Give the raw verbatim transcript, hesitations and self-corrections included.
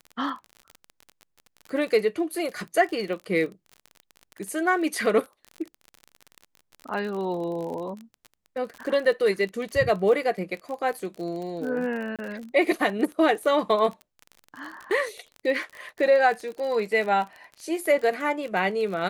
그러니까 이제 통증이 갑자기 이렇게 그 쓰나미처럼 아유. 어 그런데 또 이제 둘째가 머리가 되게 커 가지고 네. 애가 안 나와서 그 그래 가지고 이제 막 시색을 하니 마니 막